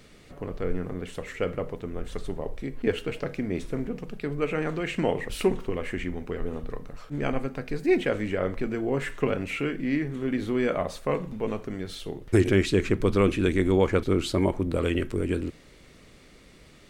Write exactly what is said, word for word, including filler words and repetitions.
na terenie Nadleśnictwa Szczebra, potem Nadleśnictwa Suwałki, jest też takim miejscem, gdzie do takiego zdarzenia dojść może. Sól, która się zimą pojawia na drogach. Ja nawet takie zdjęcia widziałem, kiedy łoś klęczy i wylizuje asfalt, bo na tym jest sól. Najczęściej jak się potrąci takiego łosia, to już samochód dalej nie pojedzie.